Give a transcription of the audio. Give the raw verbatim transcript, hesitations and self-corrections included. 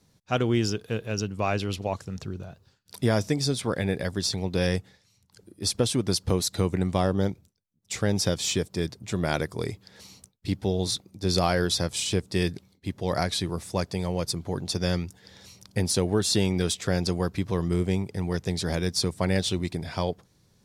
How do we as, as advisors walk them through that? Yeah, I think since we're in it every single day, especially with this post-COVID environment, trends have shifted dramatically. People's desires have shifted. People are actually reflecting on what's important to them. And so we're seeing those trends of where people are moving and where things are headed. So financially, we can help